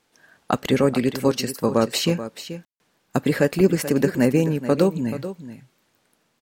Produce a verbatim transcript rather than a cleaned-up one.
о природе или творчества вообще, о прихотливости вдохновений подобные.